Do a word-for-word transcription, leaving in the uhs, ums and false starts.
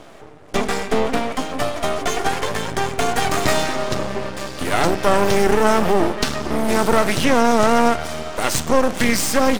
Κι αν τα όνειρά μου μια βραδιά τα σκόρπισα